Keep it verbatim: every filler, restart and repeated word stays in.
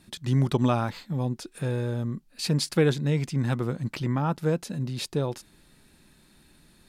Die moet omlaag, want uh, sinds twintig negentien hebben we een klimaatwet en die stelt